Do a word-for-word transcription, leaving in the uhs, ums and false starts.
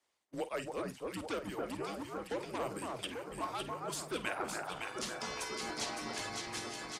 وأيضا تتابعون برنامج مع المستمع.